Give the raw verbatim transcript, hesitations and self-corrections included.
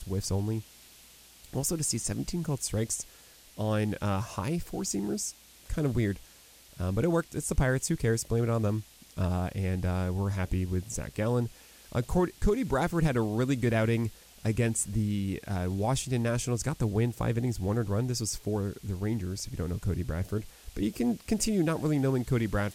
whiffs only. Also to see seventeen called strikes on uh, high four-seamers, kind of weird. Um, but it worked. It's the Pirates. Who cares? Blame it on them. Uh, and uh, we're happy with Zach Gallen. Uh, Cody Bradford had a really good outing against the uh, Washington Nationals. Got the win, five innings, one earned run. This was for the Rangers, if you don't know Cody Bradford. But you can continue not really knowing Cody Bradford